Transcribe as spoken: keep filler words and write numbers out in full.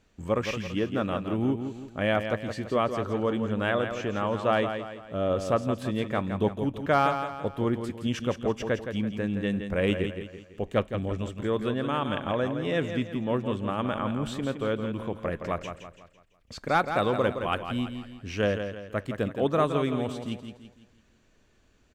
vršiť jedna na druhú a ja v takých situáciách hovorím, že najlepšie naozaj uh, sadnúť si niekam do kútka, otvoriť si knižku a počkať, kým ten deň prejde. Pokiaľ tú možnosť prirodzene máme, ale nie vždy tú možnosť máme a musíme to jednoducho pretlačiť. Skrátka dobre platí, že taký ten odrazový mostík